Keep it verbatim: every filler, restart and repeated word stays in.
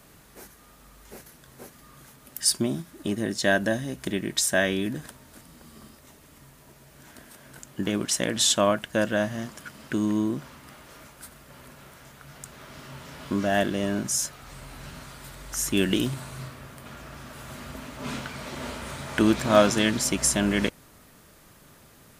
इसमें इधर ज़्यादा है credit side, debit side short कर रहा है तो to balance C D two thousand six hundred